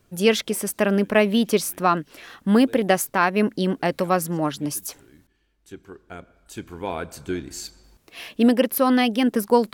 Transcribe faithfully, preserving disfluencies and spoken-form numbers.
поддержки со стороны правительства. Мы предоставим им эту возможность. Иммиграционный агент из Gold